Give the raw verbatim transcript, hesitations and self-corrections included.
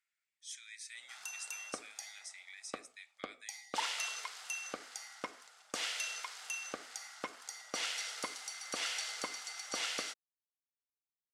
Su diseño está basado en las iglesias de Baden.